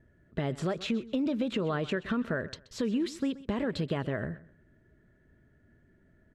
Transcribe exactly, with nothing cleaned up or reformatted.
Beds let you individualize your comfort, so you sleep better together.